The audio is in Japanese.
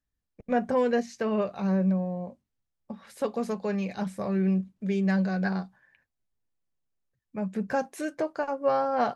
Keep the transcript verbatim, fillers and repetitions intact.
まあ、友達と、あの、そこそこに遊びながら、まあ、部活とかは、